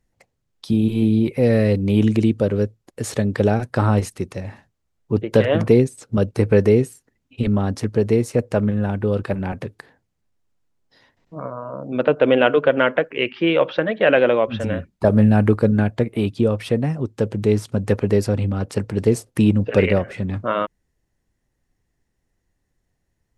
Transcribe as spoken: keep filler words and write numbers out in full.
कि अ, नीलगिरी पर्वत श्रृंखला कहाँ स्थित है? ठीक उत्तर है। प्रदेश, मध्य प्रदेश, हिमाचल प्रदेश या तमिलनाडु और कर्नाटक? अ, मतलब तमिलनाडु कर्नाटक एक ही ऑप्शन है कि अलग अलग ऑप्शन जी, है? तमिलनाडु कर्नाटक एक ही ऑप्शन है, उत्तर प्रदेश, मध्य प्रदेश और हिमाचल प्रदेश तीन ऊपर चलिए। के ऑप्शन है। हाँ।